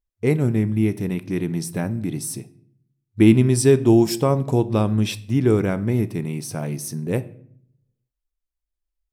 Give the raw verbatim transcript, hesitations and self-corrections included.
en önemli yeteneklerimizden birisi. Beynimize doğuştan kodlanmış dil öğrenme yeteneği sayesinde